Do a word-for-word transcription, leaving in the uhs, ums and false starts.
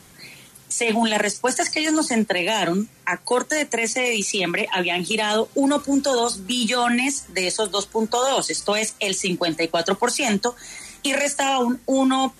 Según las respuestas que ellos nos entregaron, a corte de trece de diciembre habían girado uno punto dos billones de esos dos punto dos, esto es el cincuenta y cuatro por ciento, y restaba un uno